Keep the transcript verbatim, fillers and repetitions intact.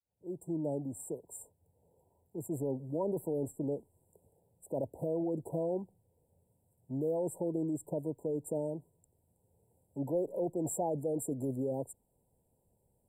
eighteen ninety-six. This is a wonderful instrument. It's got a pearwood comb, nails holding these cover plates on, and great open side vents that give you access.